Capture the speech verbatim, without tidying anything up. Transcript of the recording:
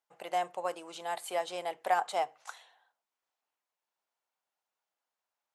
sempre tempo poi di cucinarsi la cena, il pranzo, cioè